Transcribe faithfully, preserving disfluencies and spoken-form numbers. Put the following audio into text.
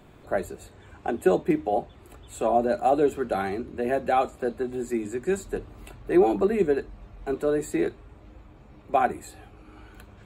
crisis. Until people saw that others were dying, they had doubts that the disease existed. They won't believe it until they see it, bodies.